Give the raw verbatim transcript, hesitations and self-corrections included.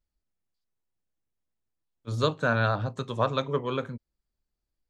بالظبط، يعني حتى الدفعات الاكبر بيقول لك